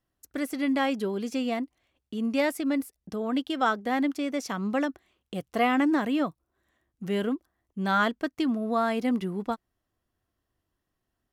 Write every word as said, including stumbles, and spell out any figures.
പ്രസിഡന്റായി ജോലി ചെയ്യാൻ ഇന്ത്യ സിമന്റ്സ് ധോണിക്ക് വാഗ്ദാനം ചെയ്ത ശമ്പളം എത്രയാണെന്നറിയോ? വെറും നാല്പത്തിമൂവായിരം രൂപ!